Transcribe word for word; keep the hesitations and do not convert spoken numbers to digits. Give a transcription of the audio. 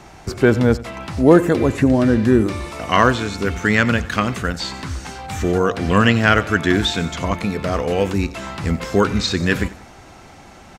this business. Work at what you want to do. Ours is the preeminent conference for learning how to produce and talking about all the important, significant